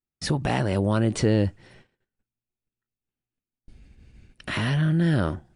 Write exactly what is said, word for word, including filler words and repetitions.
so badly. I wanted to, I don't know.